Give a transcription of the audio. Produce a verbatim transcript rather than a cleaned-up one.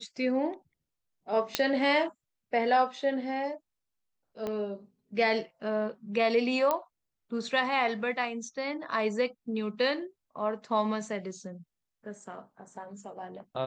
पूछती हूँ। ऑप्शन है, पहला ऑप्शन है अ, गैल अ, गैलीलियो। दूसरा है एल्बर्ट आइंस्टाइन, आइजैक न्यूटन और थॉमस एडिसन। तो सा- आसान सवाल है।